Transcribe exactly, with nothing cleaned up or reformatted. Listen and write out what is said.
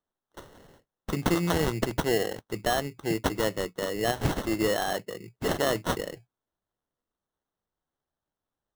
Continuing to tour, the band put together their last studio album, The Third Show.